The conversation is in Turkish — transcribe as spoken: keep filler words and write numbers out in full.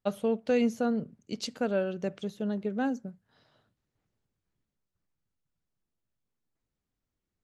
Ya soğukta insan içi kararır, depresyona girmez mi?